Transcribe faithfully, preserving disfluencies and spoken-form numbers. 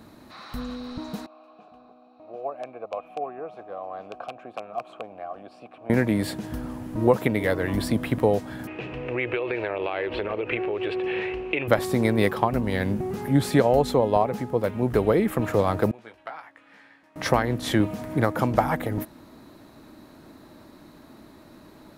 War ended about four years ago, and the country's on an upswing now. You see communities working together. You see people rebuilding their lives and other people just investing in the economy. And you see also a lot of people that moved away from Sri Lanka moving back, trying to, you know, come back and